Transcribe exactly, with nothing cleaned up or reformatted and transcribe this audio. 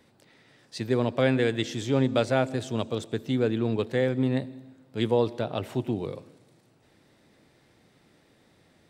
Si devono prendere decisioni basate su una prospettiva di lungo termine rivolta al futuro.